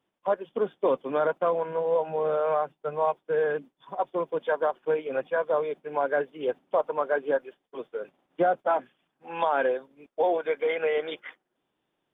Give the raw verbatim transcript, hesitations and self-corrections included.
Haideți prostotul. Ne arăta un om astă noapte absolut tot ce avea făină, ce aveau ei prin magazie, toată magazia distrusă. Piața mare, ouă de găină e mic.